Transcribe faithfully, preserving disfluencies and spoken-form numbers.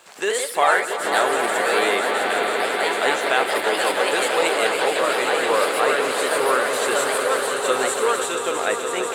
This part now is a ice path that goes over this way and over into our item storage system. So the storage system, I think,